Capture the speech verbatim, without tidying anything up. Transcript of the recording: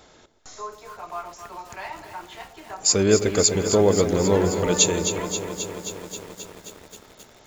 советы косметолога для новых врачей